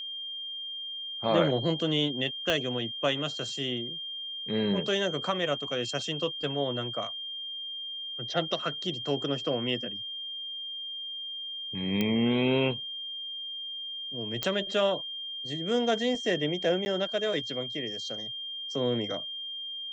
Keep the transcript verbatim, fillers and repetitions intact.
でもはい。本当に熱帯魚もいっぱいいましたし、うん。本当になんかカメラとかで写真撮ってもなんか、ちゃんとはっきり遠くの人も見えたり、うーん。もうめちゃめちゃ自分が人生で見た海の中では一番綺麗でしたね。その海が。